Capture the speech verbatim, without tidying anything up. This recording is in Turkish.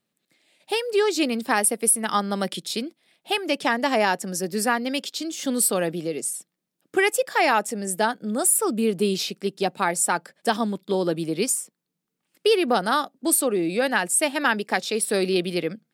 Hem Diyojen'in felsefesini anlamak için hem de kendi hayatımızı düzenlemek için şunu sorabiliriz. Pratik hayatımızda nasıl bir değişiklik yaparsak daha mutlu olabiliriz? Biri bana bu soruyu yöneltse hemen birkaç şey söyleyebilirim.